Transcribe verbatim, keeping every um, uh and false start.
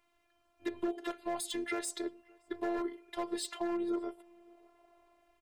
The book that most interested the boy told the stories of a